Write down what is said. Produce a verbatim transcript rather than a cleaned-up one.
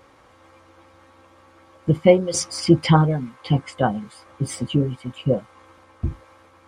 The famous Sitaram Textiles is situated here.